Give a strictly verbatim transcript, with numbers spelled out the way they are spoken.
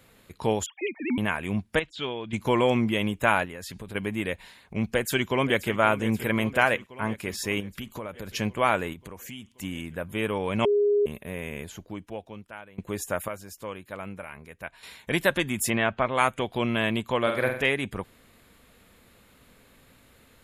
criminali, un pezzo di Colombia in Italia, si potrebbe dire, un pezzo di Colombia che va ad incrementare, anche se in piccola percentuale, i profitti davvero enormi Eh, su cui può contare in questa fase storica l'Andrangheta. Rita Pedizzi ne ha parlato con Nicola Gratteri,